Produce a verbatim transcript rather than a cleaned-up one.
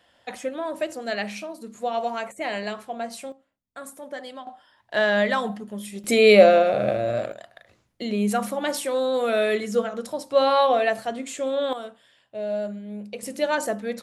Actuellement, en fait, on a la chance de pouvoir avoir accès à l'information instantanément. Heu, là, on peut consulter, heu, les informations, heu, les horaires de transport, heu, la traduction, heu, hem, et cetera. Ça peut être